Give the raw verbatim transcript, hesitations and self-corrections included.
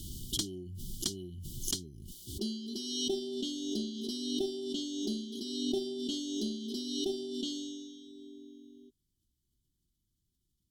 two, three, four.